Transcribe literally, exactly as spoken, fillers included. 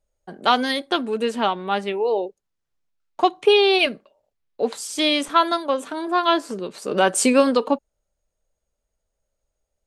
나는 일단 물을 잘 안 마시고, 커피 없이 사는 건 상상할 수도 없어. 나 지금도 커피